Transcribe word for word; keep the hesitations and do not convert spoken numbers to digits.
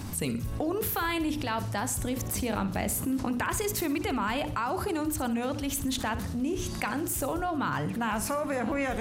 Sing. Unfein, ich glaube, das trifft es hier am besten. Und das ist für Mitte Mai auch in unserer nördlichsten Stadt nicht ganz so normal. Na, so wie heuer